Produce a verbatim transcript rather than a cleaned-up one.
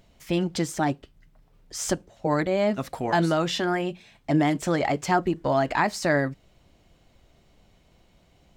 think just like supportive, of course, emotionally and mentally. I tell people, like, I've served